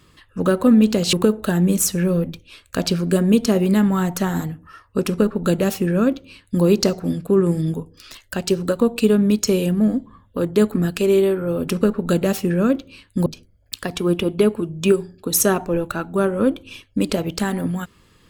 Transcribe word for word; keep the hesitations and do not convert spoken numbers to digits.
Vugako mita kikwe ku Kamis Road, kati vuga mita bina mu ataano otuuke ku Gaddafi Road ng'oyita ku Nkulungo. Kati vugako kilomita emu odde ku Makerere Road otuuke ku Gaddafi Road ngo kati wetodde ku ddyo ku Saapolo Kaggwa Road mita bitaano mu